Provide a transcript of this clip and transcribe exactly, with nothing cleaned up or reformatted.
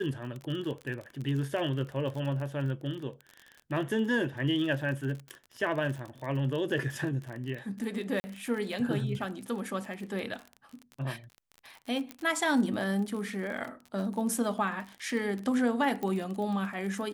正常的工作，对吧？就比如上午的头脑风暴，它算是工作，然后真正的团建应该算是下半场划龙舟，这个算是团建。对对对，是不是严格意义上你这么说才是对的？啊。哎，那像你们就是呃公司的话，是都是外国员工吗？还是说